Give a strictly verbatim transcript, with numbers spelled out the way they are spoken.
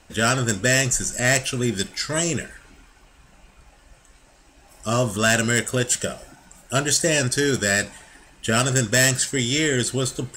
Jonathan Banks is actually the trainer of Vladimir Klitschko. Understand too that Jonathan Banks for years was the